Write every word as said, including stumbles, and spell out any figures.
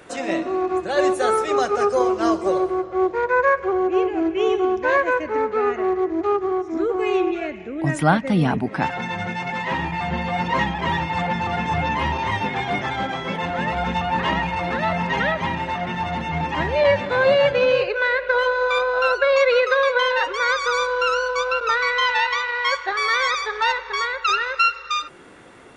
Čine, zdravica svima tako naokolo. Vino piju dvadeset drugara. Sluga im je Dunav. Od Zlata jabuka.